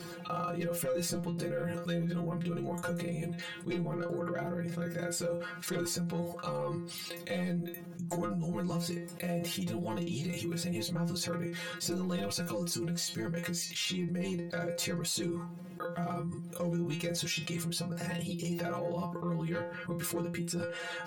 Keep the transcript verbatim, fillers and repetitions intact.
uh, you know, fairly simple dinner. They didn't want to do any more cooking, and we didn't want to order out or anything like that. So fairly simple. Um, and Gordon Nolan loves it, and he didn't want to eat it. He was saying his mouth was hurting. So then Lena was like, "Oh, let's do an experiment," because she had made uh, tiramisu um, over the weekend. So she gave him some of that, and he ate that all up earlier or before the pizza.